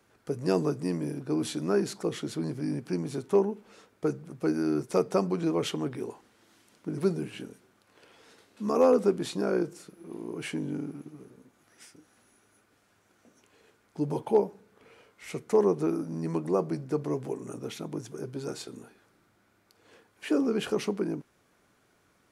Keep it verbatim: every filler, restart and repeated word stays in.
поднял над ними гору Синай и сказал, что если вы не примете Тору, там будет ваша могила. Были вынуждены. Марал это объясняет очень глубоко, что Тора не могла быть добровольной, должна быть обязательной. Вообще, надо вещь хорошо понимать.